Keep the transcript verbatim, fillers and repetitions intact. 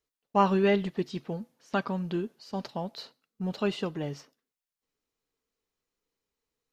trois ruelle du Petit Pont, cinquante-deux, cent trente, Montreuil-sur-Blaise